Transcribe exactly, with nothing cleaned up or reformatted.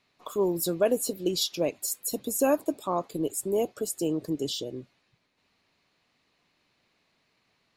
Park rules are relatively strict to preserve the park in its near-pristine condition.